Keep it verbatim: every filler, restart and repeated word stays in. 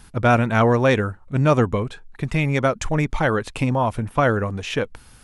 About an hour later, another boat, containing about twenty pirates, came off and fired on the ship.